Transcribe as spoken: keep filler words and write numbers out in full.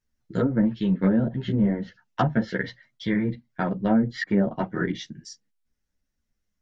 Low-ranking Royal Engineers officers carried out large-scale operations.